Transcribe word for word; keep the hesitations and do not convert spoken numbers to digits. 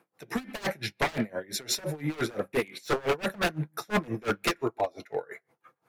The prepackaged binaries are several years out of date, so I recommend cloning their Git repository.